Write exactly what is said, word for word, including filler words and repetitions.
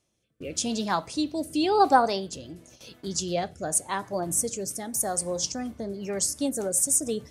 We are changing how people feel about aging. E G F plus apple and citrus stem cells will strengthen your skin's elasticity